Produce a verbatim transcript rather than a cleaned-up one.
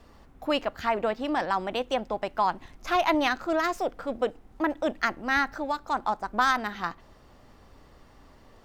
คุยกับใครโดยที่เหมือนเราไม่ได้เตรียมตัวไปก่อนใช่อันนี้คือล่าสุดคือมันอึดอัดมากคือว่าก่อนออกจากบ้านนะคะ